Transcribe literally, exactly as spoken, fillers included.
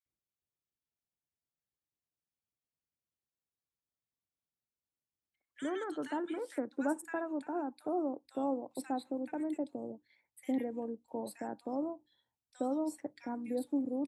No, no, totalmente. Tú vas a estar agotada, todo, todo, o sea, absolutamente todo se revolcó, o sea, todo todo se cambió su ruta.